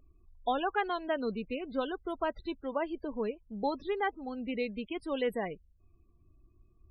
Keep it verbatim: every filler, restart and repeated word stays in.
অলকানন্দা নদীতে জলপ্রপাতটি প্রবাহিত হয়ে বদ্রীনাথ মন্দিরের দিকে চলে যায়।